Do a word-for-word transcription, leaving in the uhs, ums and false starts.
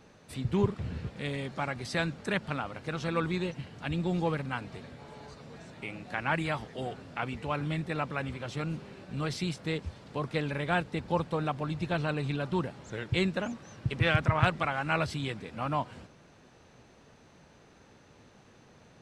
Fitur, eh, para que sean tres palabras, que no se le olvide a ningún gobernante. En Canarias o habitualmente la planificación no existe porque el regate corto en la política es la legislatura. Sí. Entran y empiezan a trabajar para ganar la siguiente. No, no.